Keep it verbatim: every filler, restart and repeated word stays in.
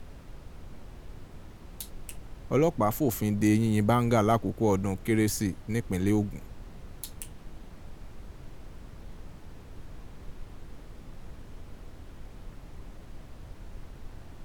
Ọlọ́pàá fòfin de yínyìn báńgá lákòókò ọdún Kérésì nípínlẹ̀ Ògùn.